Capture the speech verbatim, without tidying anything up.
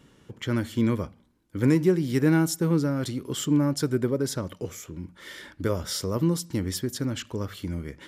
občana Chýnova. V neděli jedenáctého září osmnáct set devadesát osm byla slavnostně vysvěcena škola v Chýnově.